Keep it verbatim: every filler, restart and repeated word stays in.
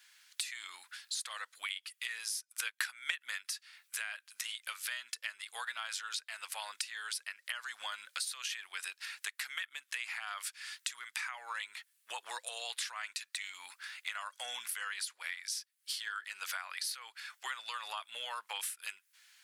to Startup Week is the commitment that the event and the organizers and the volunteers and everyone associated with it, the commitment they have to empowering what we're all trying to do in our own various ways here in the Valley. So we're going to learn a lot more, both in